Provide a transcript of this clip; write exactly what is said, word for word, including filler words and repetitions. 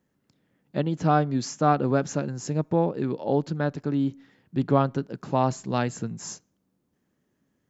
Anytime you start a website in Singapore, it will automatically be granted a class license.